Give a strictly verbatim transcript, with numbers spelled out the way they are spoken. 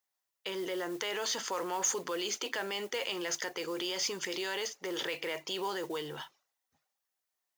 El delantero se formó futbolísticamente en las categorías inferiores del Recreativo de Huelva.